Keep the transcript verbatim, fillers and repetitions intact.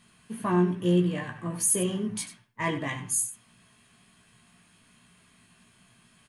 farm area of Saint Albans.